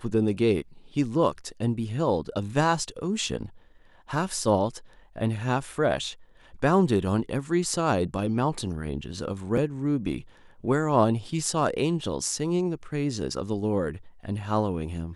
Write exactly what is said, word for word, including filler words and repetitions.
within the gate, he looked, and beheld a vast ocean, half salt and half fresh, bounded on every side by mountain ranges of red ruby, whereon he saw angels singing the praises of the Lord and hallowing him.